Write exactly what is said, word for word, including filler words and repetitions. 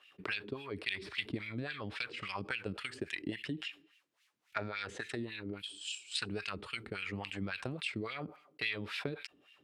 son plateau et qu'elle expliquait même, en fait, je me rappelle d'un truc, c'était épique. Euh, c'était, ça devait être un truc euh, genre du matin, tu vois. Et en fait,